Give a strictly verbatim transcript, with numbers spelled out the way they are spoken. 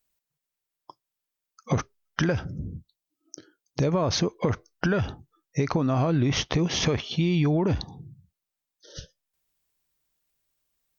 Ørtle. Det var så ørtle. Jeg kunne ha lyst til å søkke i jordet.